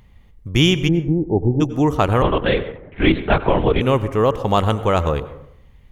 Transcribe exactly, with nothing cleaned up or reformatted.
B B B অভিযোগবোৰ সাধাৰণতে ত্ৰিশটা কৰ্মদিনৰ ভিতৰত সমাধান কৰা হয়।